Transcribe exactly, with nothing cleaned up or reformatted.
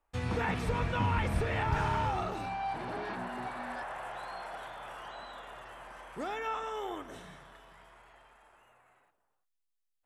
Make some noise here! Right on!